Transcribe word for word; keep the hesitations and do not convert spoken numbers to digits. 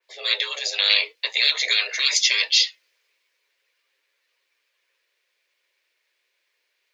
for my daughters and I. I think I have to go in Christchurch.